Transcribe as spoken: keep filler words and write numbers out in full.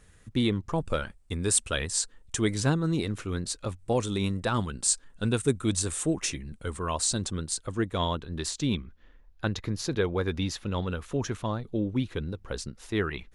be improper, in this place, to examine the influence of bodily endowments and of the goods of fortune over our sentiments of regard and esteem, and to consider whether these phenomena fortify or weaken the present theory.